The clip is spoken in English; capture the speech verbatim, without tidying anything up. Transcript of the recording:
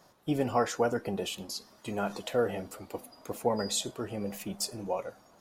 Even harsh weather conditions do not deter him from performing superhuman feats in water.